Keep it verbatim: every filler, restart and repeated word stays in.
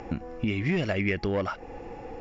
也越来越多了。